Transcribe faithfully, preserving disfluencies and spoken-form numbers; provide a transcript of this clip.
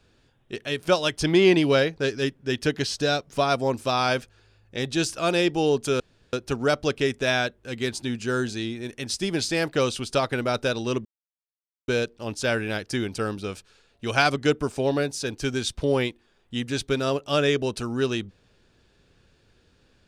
it, it felt like, to me anyway, they, they, they took a step five on five and just unable to to replicate that against New Jersey. And, and Steven Stamkos was talking about that a little bit on Saturday night too, in terms of you'll have a good performance, and to this point, you've just been un- unable to really